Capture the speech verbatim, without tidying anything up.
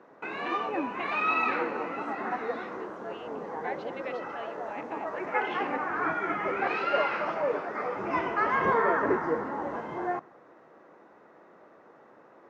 Actually, maybe I should tell you why I was here.